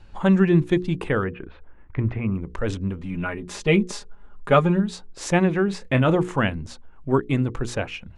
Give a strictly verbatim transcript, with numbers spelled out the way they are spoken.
one hundred fifty carriages containing the President of the United States, governors, senators, and other friends were in the procession.